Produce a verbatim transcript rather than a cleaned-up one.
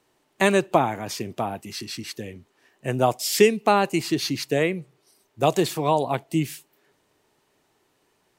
en het parasympathische systeem. En dat sympathische systeem, dat is vooral actief